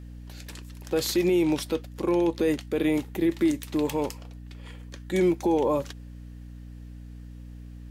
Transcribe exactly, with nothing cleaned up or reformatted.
tai sinimustat Pro Taperin gripit tuohon Kymkoa